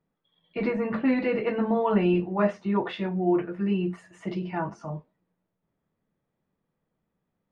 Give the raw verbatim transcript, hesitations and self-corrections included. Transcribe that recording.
It is included in the Morley, West Yorkshire ward of Leeds City Council.